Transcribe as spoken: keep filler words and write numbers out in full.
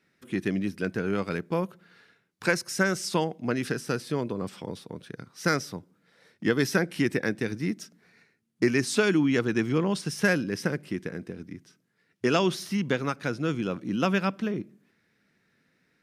qui était ministre de l'Intérieur à l'époque, presque cinq cents manifestations dans la France entière. cinq cents. Il y avait cinq qui étaient interdites, et les seules où il y avait des violences, c'est celles, les cinq qui étaient interdites. Et là aussi, Bernard Cazeneuve, il l'avait rappelé.